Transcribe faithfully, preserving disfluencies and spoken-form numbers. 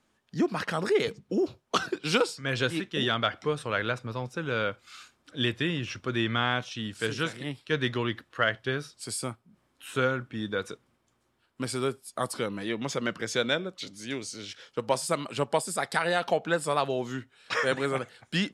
Yo, Marc-André est où? Juste. Mais je sais qu'il embarque pas sur la glace. Mettons, tu sais, le... l'été, il joue pas des matchs, il fait c'est juste rien. Que des goalie practice. C'est ça. Tout seul, puis that's it. Mais c'est là, en tout cas, mais yo, moi, ça m'impressionnait, là. Je dis, yo, je, je, vais passer sa, je vais passer sa carrière complète sans l'avoir vu. C'est impressionnant. Puis,